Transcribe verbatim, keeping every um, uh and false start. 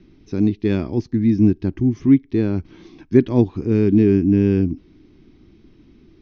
Ist ja nicht der ausgewiesene Tattoo-Freak, der wird auch äh, eine, eine